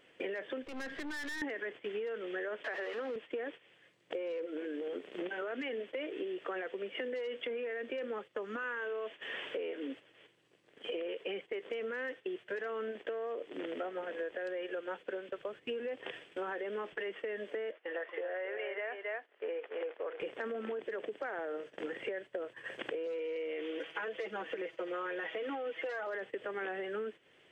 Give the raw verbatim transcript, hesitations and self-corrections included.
En las últimas semanas he recibido numerosas denuncias eh, nuevamente, y con la Comisión de Derechos y Garantías hemos tomado eh, eh, este tema, y pronto, vamos a tratar de ir lo más pronto posible, nos haremos presentes en la ciudad de Vera, eh, eh, porque estamos muy preocupados, ¿no es cierto? Eh, antes no se les tomaban las denuncias, ahora se toman las denuncias